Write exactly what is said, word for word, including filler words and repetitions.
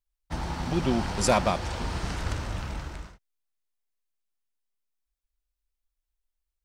Budu zabawki.